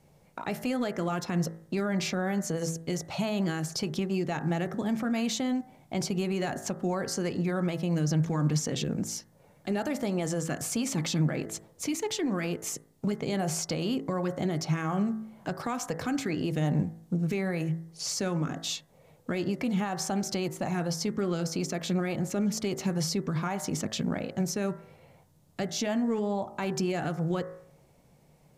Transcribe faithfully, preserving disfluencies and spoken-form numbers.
I feel like a lot of times your insurance is, is paying us to give you that medical information and to give you that support so that you're making those informed decisions. Another thing is, is that C-section rates. C-section rates within a state or within a town, across the country even, vary so much, right? You can have some states that have a super low C-section rate and some states have a super high C-section rate. And so a general idea of what